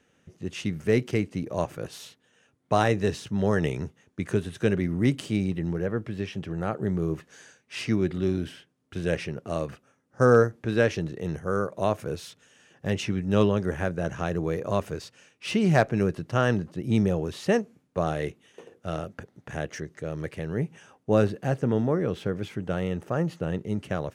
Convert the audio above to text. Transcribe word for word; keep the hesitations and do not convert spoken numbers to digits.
that she vacate the office by this morning because it's going to be rekeyed in whatever positions were not removed, she would lose possession of her possessions in her office, and she would no longer have that hideaway office. She happened to, at the time that the email was sent by uh, P- Patrick uh, McHenry, was at the memorial service for Dianne Feinstein in California.